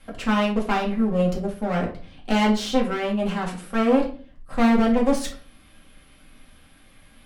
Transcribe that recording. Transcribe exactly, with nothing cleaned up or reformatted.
trying to find her way to the fort, and, shivering and half afraid, crawled under the